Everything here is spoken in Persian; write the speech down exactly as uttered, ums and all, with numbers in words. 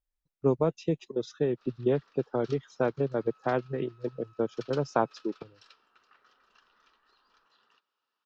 ربات یک نسخه پی دی اف که تاریخ زده و به طرز ایمیل امضا شده را ثبت می‌کند.